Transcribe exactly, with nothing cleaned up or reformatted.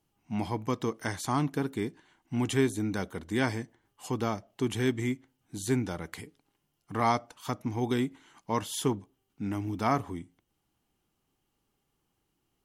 محبت و احسان کر کے مجھے زندہ کر دیا ہے، خدا تجھے بھی زندہ رکھے۔ رات ختم ہو گئی اور صبح نمودار ہوئی۔